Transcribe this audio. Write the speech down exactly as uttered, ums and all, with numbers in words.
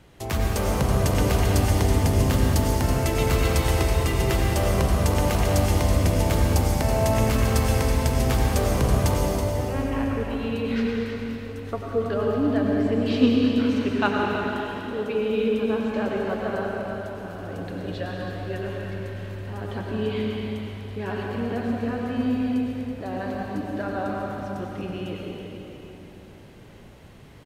Fakturda dan sini Afrika lebih keras daripada Indonesia, tapi ya indah sekali dan dalam seperti ini.